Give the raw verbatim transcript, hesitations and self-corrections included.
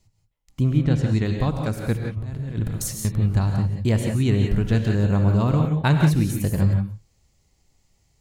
Ti invito a seguire il podcast per non perdere le prossime puntate e a seguire il progetto del Ramo d'Oro anche su Instagram.